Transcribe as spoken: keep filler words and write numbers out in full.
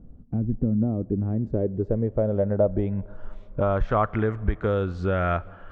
as it turned out, in hindsight, the semi-final ended up being uh, short-lived because uh,